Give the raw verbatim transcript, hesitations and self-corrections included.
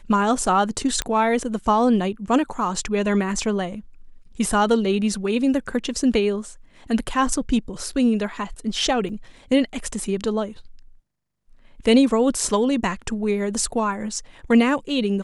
Myles saw the two squires of the fallen knight run across to where their master lay. He saw the ladies waving their kerchiefs and veils, and the castle people swinging their hats and shouting in an ecstasy of delight. Then he rode slowly back to where the squires were now aiding the